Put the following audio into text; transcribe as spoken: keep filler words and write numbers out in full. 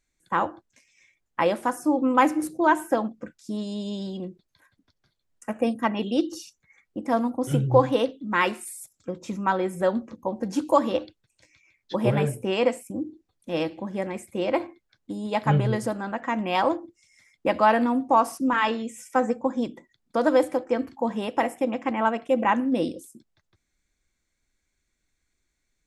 tal. Aí eu faço mais musculação, porque eu tenho canelite, então eu não consigo uhum. correr mais. Eu tive uma lesão por conta de correr. Correr na esteira, assim. É, corria na esteira e acabei uhum. lesionando a canela. E agora não posso mais fazer corrida. Toda vez que eu tento correr, parece que a minha canela vai quebrar no meio, assim.